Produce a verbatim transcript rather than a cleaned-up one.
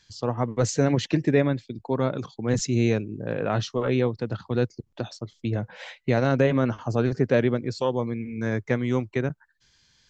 الصراحة. بس أنا مشكلتي دايما في الكرة الخماسي هي ال- العشوائية والتدخلات اللي بتحصل فيها. يعني أنا دايما حصلت لي تقريبا إصابة من كام يوم كده،